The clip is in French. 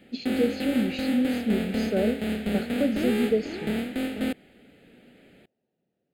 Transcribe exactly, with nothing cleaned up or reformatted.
Modification du chimisme du sol par coexolidation.